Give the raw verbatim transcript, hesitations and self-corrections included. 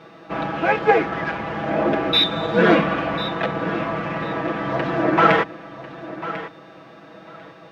Lindsay!